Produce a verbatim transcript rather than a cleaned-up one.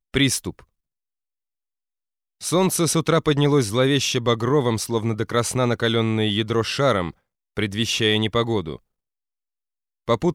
Приступ. Солнце с утра поднялось зловеще багровым, словно до красна накаленное ядро шаром, предвещая непогоду. Попутно